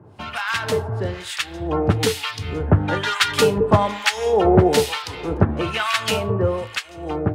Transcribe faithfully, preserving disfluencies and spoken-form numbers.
and sure, looking for more, young and old.